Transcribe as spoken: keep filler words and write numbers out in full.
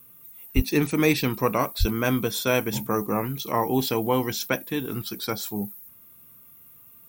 Its information products and member service programs are also well respected and successful.